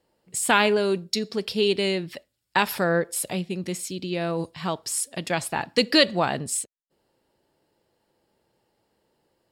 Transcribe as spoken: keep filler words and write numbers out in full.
siloed, duplicative efforts, I think the C D O helps address that. The good ones.